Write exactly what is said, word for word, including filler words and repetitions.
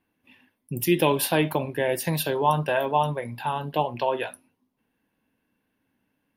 唔知道西貢嘅清水灣第一灣泳灘多唔多人